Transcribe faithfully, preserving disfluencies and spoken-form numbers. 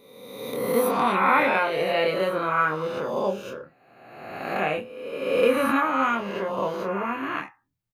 It's not right that it doesn't align with your culture. Okay? It is not align with your culture. Why not?